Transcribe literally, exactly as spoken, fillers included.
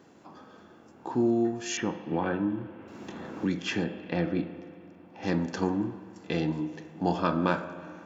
Khoo Seok Wan, Richard Eric Holttum and Mohamed